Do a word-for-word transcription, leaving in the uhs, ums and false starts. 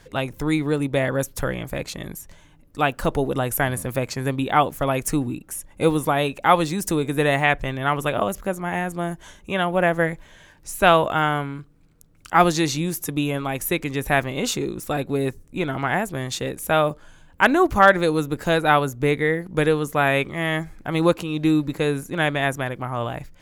like three really bad respiratory infections, like coupled with like sinus infections, and be out for like two weeks. It was like, I was used to it because it had happened, and I was like, oh, it's because of my asthma, you know, whatever. So um, I was just used to being like sick and just having issues like with, you know, my asthma and shit. So I knew part of it was because I was bigger, but it was like, eh, I mean, what can you do? Because, you know, I've been asthmatic my whole life.